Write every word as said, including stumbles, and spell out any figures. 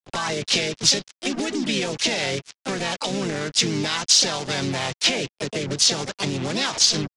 buy a cake. He said it wouldn't be okay for that owner to not sell them that cake that they would sell to anyone else. And